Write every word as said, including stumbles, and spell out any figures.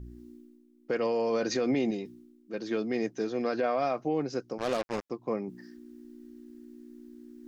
pero versión mini, versión mini, entonces uno allá va, pum, se toma la foto con